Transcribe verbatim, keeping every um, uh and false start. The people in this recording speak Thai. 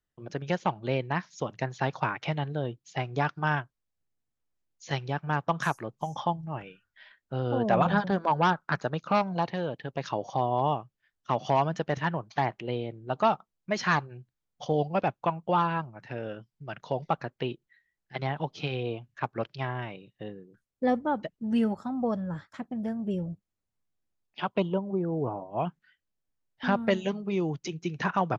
มันจะมีแค่สองเลนนะสวนกันซ้ายขวาแค่นั้นเลยแซงยากมากแซงยากมากต้องขับรถต้องคล่องหน่อยเออโอแต่ว่าถ้าเธอ้มองว่าอาจจะไม่คล่องแล้วเธอเธอไปเขาค้อเขาค้อมันจะเป็นถนนแปดเลนแล้วก็ไม่ชันโค้งก็แบบกว้างๆอ่ะเธอเหมือนโค้งปกติอันเนี้ยโอเคขับรถง่ายเออแล้วแบบแต่วิวข้างบนล่ะถ้าเป็นเรื่องวิวถ้าเป็นเรื่องวิวเหรออืถ้าเป็นเรื่องมวิวจริงๆถ้าเอาแบบ